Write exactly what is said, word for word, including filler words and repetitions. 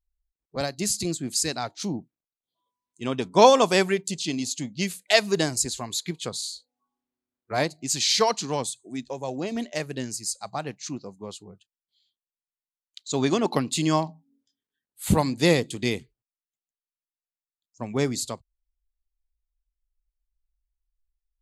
whether these things we've said are true. You know, the goal of every teaching is to give evidences from scriptures. Right? It's assured to us with overwhelming evidences about the truth of God's word. So we're going to continue from there today, from where we stopped.